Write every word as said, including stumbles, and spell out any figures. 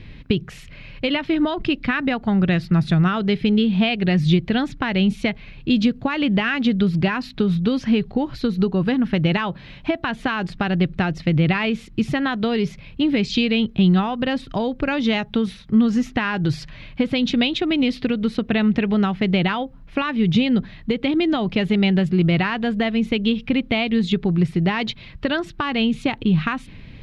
PIX. Ele afirmou que cabe ao Congresso Nacional definir regras de transparência e de qualidade dos gastos dos recursos do governo federal repassados para deputados federais e senadores investirem em obras ou projetos nos estados. Recentemente, o ministro do Supremo Tribunal Federal, Flávio Dino, determinou que as emendas liberadas devem seguir critérios de publicidade, transparência e rastreamento.